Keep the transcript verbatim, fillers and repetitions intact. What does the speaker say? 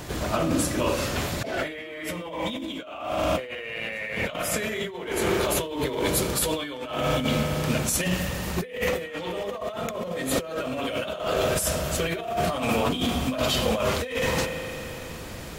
あるんですけど、えー、その意味が、えー、学生行列、仮装行列、そのような意味なんですね。で、もともと単語のために作られたものではなかったんです。それが単語に巻き込まれて